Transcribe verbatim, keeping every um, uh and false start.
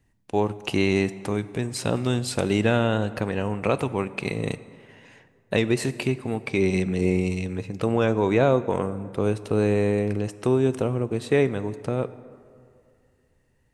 Porque estoy pensando en salir a caminar un rato porque hay veces que como que me, me siento muy agobiado con todo esto del estudio, el trabajo, lo que sea, y me gusta